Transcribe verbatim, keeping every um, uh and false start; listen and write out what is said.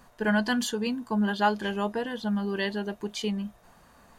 però no tan sovint com les altres òperes de maduresa de Puccini.